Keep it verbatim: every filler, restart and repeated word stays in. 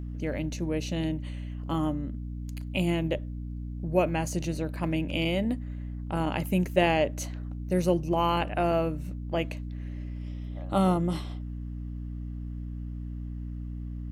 your intuition, um, and what messages are coming in. Uh, I think that there's a lot of like, um,